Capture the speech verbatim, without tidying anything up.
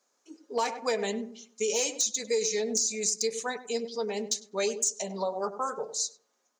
Like women, the age divisions use different implement weights and lower hurdles.